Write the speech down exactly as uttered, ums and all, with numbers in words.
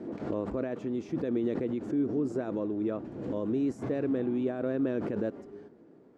A karácsonyi sütemények egyik fő hozzávalója, a méz termelői ára emelkedett.